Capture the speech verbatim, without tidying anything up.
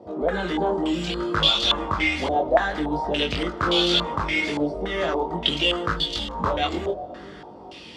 Adrenaline room. When I died, they would celebrate me. They would say I would go to them, but I would.